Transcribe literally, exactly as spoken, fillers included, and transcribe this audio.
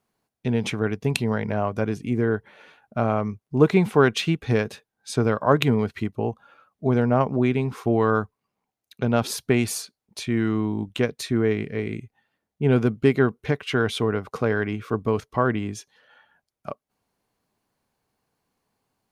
in introverted thinking right now that is either um, looking for a cheap hit, so they're arguing with people, or they're not waiting for enough space to get to a, a you know, the bigger picture sort of clarity for both parties.